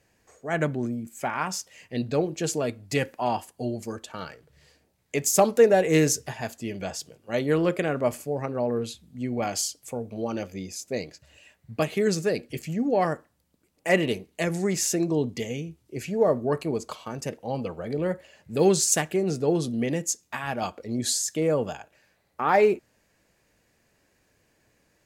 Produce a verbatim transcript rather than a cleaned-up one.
incredibly fast and don't just like dip off over time. It's something that is a hefty investment, right? You're looking at about four hundred dollars U S for one of these things. But here's the thing. If you are editing every single day, if you are working with content on the regular, those seconds, those minutes add up and you scale that. I